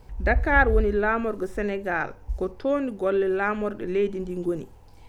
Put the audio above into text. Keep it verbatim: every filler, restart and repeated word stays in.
Dakar woni laamorgo Sénégal ko toon golle laamorɗe leydi ndi ngoni